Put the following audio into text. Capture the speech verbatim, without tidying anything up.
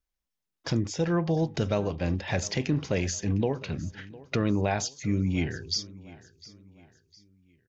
Considerable development has taken place in Lorton during the last few years.